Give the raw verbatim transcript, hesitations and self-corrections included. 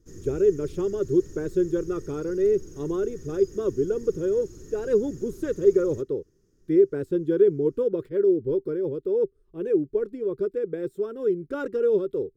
જ્યારે નશામાં ધૂત પેસેન્જરના કારણે અમારી ફ્લાઇટમાં વિલંબ થયો ત્યારે હું ગુસ્સે થઈ ગયો હતો. તે પેસેન્જરે મોટો બખેડો ઊભો કર્યો હતો અને ઉપડતી વખતે બેસવાનો ઇનકાર કર્યો હતો.